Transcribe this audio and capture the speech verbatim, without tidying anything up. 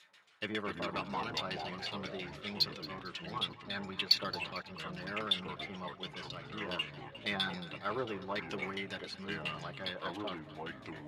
Have you ever thought about monetizing some of the things that the voters want? And we just started talking from there, and we came up with this idea. And I really like the way that it's moving. Like I, I really like the